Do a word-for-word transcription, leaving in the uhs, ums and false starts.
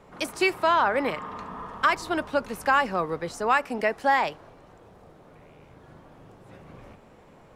It's too far, isn't it? I just want to plug the Skyhole rubbish so I can go play.